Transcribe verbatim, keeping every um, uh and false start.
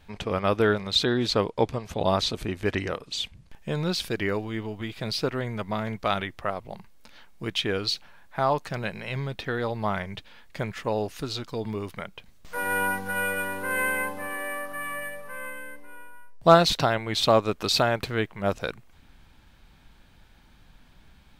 To another in the series of Open Philosophy videos. In this video we will be considering the mind-body problem, which is, how can an immaterial mind control physical movement? Last time we saw that the scientific method